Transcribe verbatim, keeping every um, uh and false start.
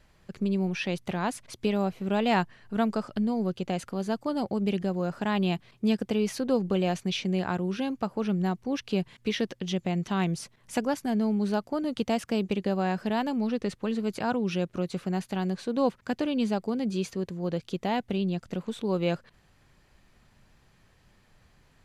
как минимум шесть раз с первого февраля в рамках нового китайского закона о береговой охране. Некоторые из судов были оснащены оружием, похожим на пушки, пишет Japan Times. Согласно новому закону, китайская береговая охрана может использовать оружие против иностранных судов, которые незаконно действуют в водах Китая при некоторых условиях.